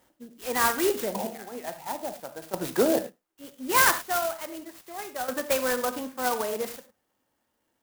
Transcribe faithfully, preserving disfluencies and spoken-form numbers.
in our region. Oh, here. Wait, I've had that stuff. That stuff is good. Yeah, so, I mean, the story goes that they were looking for a way to